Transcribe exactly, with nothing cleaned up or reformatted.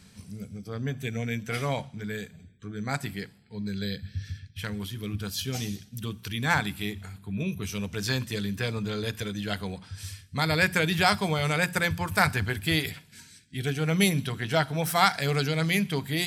Naturalmente non entrerò nelle problematiche o nelle, diciamo così, valutazioni dottrinali che comunque sono presenti all'interno della lettera di Giacomo, ma la lettera di Giacomo è una lettera importante perché il ragionamento che Giacomo fa è un ragionamento che